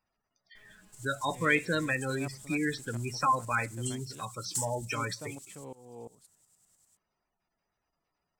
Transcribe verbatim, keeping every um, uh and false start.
The operator manually steers the missile by means of a small joystick.